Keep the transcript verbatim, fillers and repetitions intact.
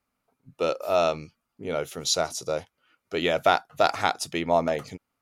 but um, you know, from Saturday. But yeah, that that had to be my main concern.